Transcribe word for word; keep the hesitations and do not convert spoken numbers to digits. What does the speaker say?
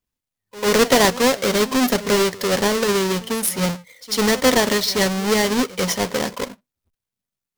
Horretarako, eraikuntza proiektu erraldoiei ekin zien, txinatar harresi handiari esaterako.